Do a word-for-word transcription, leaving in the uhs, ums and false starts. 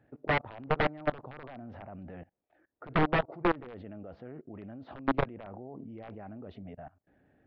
과 반대 방향으로 걸어가는 사람들, 그들과 구별되어지는 것을 우리는 성결이라고 이야기하는 것입니다.